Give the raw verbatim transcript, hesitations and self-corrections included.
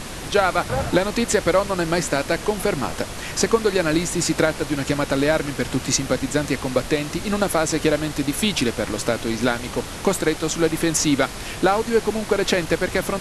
Java. La notizia però non è mai stata confermata. Secondo gli analisti si tratta di una chiamata alle armi per tutti i simpatizzanti e combattenti in una fase chiaramente difficile per lo Stato islamico, costretto sulla difensiva. L'audio è comunque recente perché affronta